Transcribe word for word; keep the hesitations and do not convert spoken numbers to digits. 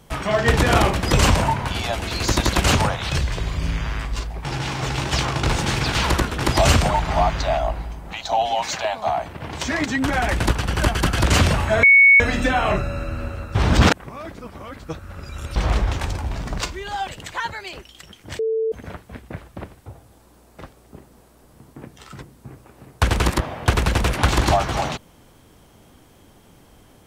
Target down. E M P systems ready. Hardpoint locked down. V TOL on standby. Changing mag. Enemy down. Reloading. Cover me. Hardpoint.